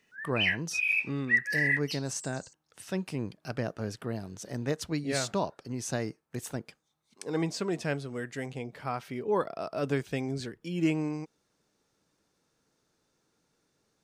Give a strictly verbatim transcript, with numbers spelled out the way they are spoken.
grounds, mm. and we're going to start thinking about those grounds. And that's where you yeah. stop and you say, let's think. And I mean, so many times when we're drinking coffee or uh, other things or eating